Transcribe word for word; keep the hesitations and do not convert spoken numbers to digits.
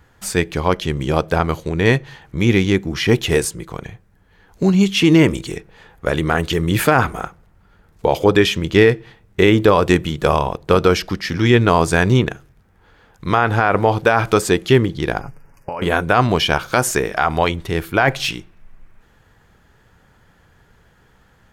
سکه ها که میاد دم خونه میره یه گوشه کز میکنه. اون هیچی نمیگه ولی من که میفهمم. با خودش میگه ای داده بیداد داداش کوچولوی نازنینم. من هر ماه ده تا سکه میگیرم. آیندم مشخصه، اما این تفلک چی؟